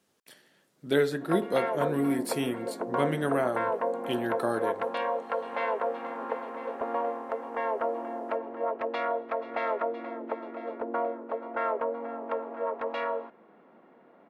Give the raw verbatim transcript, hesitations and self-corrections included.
There's a group of unruly teens bumming around in your garden.